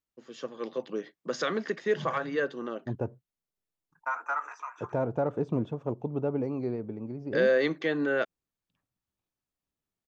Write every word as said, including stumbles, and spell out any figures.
وفي الشفق القطبي، بس عملت كثير فعاليات هناك. انت تعرف اسم تعرف, تعرف اسم الشفق القطبي ده بالانجليزي بالانجليزي ايه؟ آه يمكن